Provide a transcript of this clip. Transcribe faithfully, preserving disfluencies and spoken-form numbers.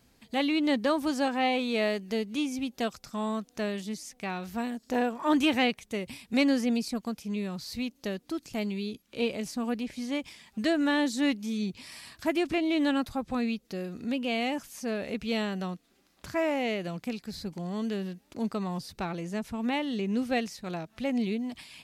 La Lune dans vos oreilles de dix-huit heures trente jusqu'à vingt heures en direct. Mais nos émissions continuent ensuite toute la nuit et elles sont rediffusées demain jeudi. Radio Pleine Lune quatre-vingt-treize virgule huit mégahertz. Eh bien, dans Très dans quelques secondes, on commence par les informels, les nouvelles sur la pleine lune